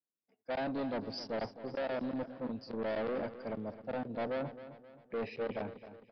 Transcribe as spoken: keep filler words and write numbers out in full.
Kandi ndagusaba kubana n'umukunzi wawe akaramata ndaba préférant.